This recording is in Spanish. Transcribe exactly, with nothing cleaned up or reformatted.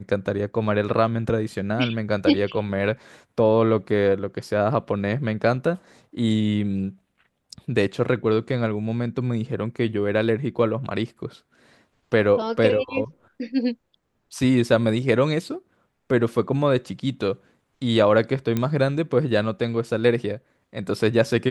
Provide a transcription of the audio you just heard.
Me encantaría comer el ramen tradicional, me encantaría comer todo lo que, lo que sea japonés, me encanta. Y mm, de hecho recuerdo que en algún momento me dijeron que yo era alérgico a los mariscos. Pero, ¿Cómo pero, crees? sí, o sea, me dijeron eso, pero fue como de chiquito. Y ahora que estoy más grande, pues ya no tengo esa alergia. Entonces ya sé que